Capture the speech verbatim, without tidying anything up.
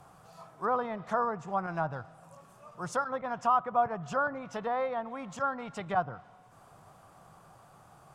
really encourage one another. We're certainly going to talk about a journey today, and we journey together.